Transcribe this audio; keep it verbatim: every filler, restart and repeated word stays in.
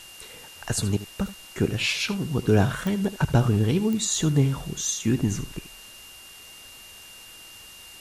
À son époque, la chambre de la reine apparut révolutionnaire aux yeux des Anglais.